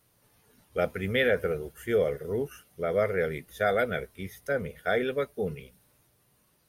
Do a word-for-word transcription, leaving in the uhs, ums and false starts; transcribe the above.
La primera traducció al rus la va realitzar l'anarquista Mikhail Bakunin.